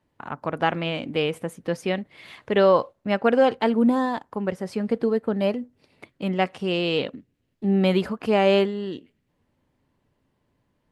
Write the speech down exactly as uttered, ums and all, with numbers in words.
acordarme de esta situación, pero me acuerdo de alguna conversación que tuve con él en la que me dijo que a él